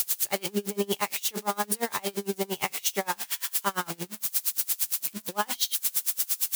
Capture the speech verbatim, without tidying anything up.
I didn't use any extra bronzer. I didn't use any extra um, blush.